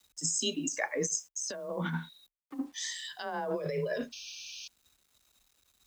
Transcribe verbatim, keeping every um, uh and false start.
to see these guys. So uh, where they live.